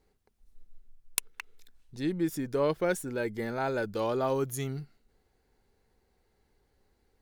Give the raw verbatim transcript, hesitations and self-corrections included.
G B C dɔwɔƒe si le Gen la le dɔwɔlawo dim.